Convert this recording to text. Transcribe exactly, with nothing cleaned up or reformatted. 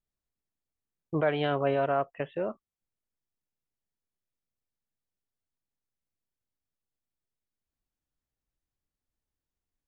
बढ़िया भाई। और आप कैसे हो?